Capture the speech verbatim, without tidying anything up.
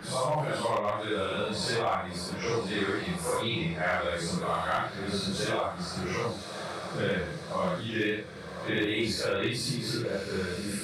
Sommerfest var der nok det, der lavede en selvejende institution. Det er jo ikke en forening her, der ikke sådan var gang. Det er sådan en selvejende institution. Øh, og i det, det er det eneste skrevet indsigelse, at øh, de